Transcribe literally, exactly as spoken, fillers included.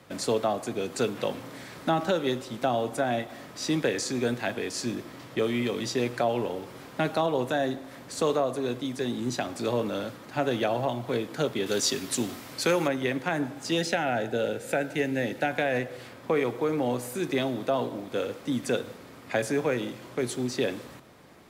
感受到这个震动。那特别提到在新北市跟台北市，由于有一些高楼，那高楼在受到这个地震影响之后呢，它的摇晃会特别的显著，所以我们研判接下来的三天内，大概会有规模四点五到五的地震，还是会会出现。